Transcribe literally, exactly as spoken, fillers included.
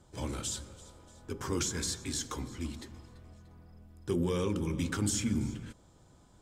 Polus, the process is complete. The world will be consumed,